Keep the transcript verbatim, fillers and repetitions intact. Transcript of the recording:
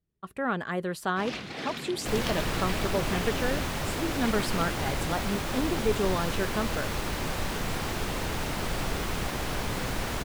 Softer on either side helps you sleep at a comfortable temperature. Sleep Number smart beds let you individualize your comfort.